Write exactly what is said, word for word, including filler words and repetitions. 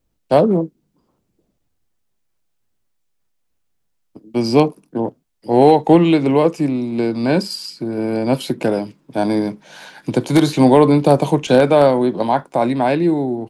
أيوه. بالضبط آه. وهو كل دلوقتي ال الناس نفس الكلام، يعني أنت بتدرس لمجرد إن أنت هتاخد شهادة ويبقى معاك تعليم عالي و